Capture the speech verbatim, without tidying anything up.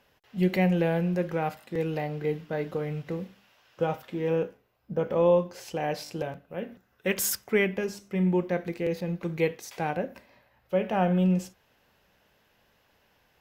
You can learn the GraphQL language by going to graphql dot org slash learn, right? Let's create a Spring Boot application to get started, right? I mean,